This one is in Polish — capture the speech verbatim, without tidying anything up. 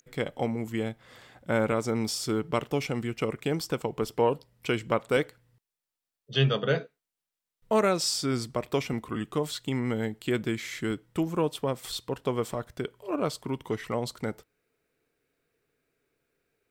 omówię razem z Bartoszem Wieczorkiem z T V P Sport. Cześć Bartek. Dzień dobry. Oraz z Bartoszem Królikowskim, kiedyś Tu Wrocław, Sportowe Fakty oraz Krótko Śląsk kropka net.